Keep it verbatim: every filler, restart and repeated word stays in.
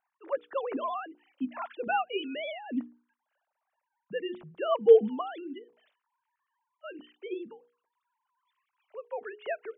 What's going on? He talks about a man that is double-minded, unstable. Flip over to chapter